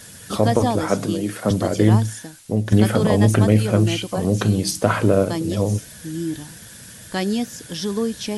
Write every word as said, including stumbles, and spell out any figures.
يخبط غزالة لحد ما في يفهم قشطة بعدين. терраса, ممكن يفهم которая أو на ممكن ما смотрела на يفهمش، эту أو ممكن картину. يستحلى إن هو Конец, конец жилой части